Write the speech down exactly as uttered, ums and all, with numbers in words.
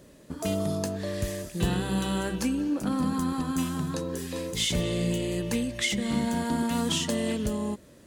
לדמעה שביקשה שלא